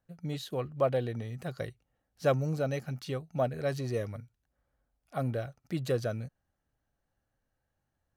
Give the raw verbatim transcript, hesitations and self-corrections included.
Miss world बादायलायनायनि थाखाय जामुं जानाय खान्थियाव मानो राजि जायामोन। आं दा पिज्जा जानो